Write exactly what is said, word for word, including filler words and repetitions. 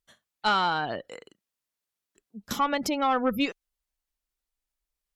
uh, commenting on review.